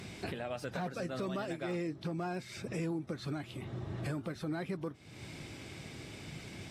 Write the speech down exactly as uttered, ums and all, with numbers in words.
¿Qué la vas a estar presentando Tomás, mañana acá? Eh, Tomás es un personaje, es un personaje porque